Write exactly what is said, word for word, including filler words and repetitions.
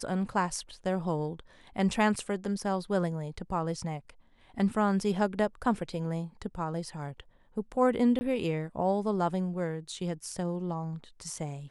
unclasped their hold and transferred themselves willingly to Polly's neck, and Phronsie hugged up comfortingly to Polly's heart, who poured into her ear all the loving words she had so longed to say.